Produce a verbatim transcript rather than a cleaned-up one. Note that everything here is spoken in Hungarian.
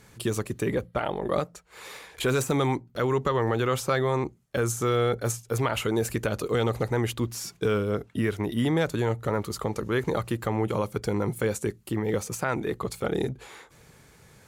ki az, aki téged támogat. És ezzel szemben Európában, Magyarországon ez, ez, ez máshogy néz ki, tehát olyanoknak nem is tudsz uh, írni e-mailt, vagy olyanokkal nem tudsz kontaktba lépni, akik amúgy alapvetően nem fejezték ki még azt a szándékot feléd.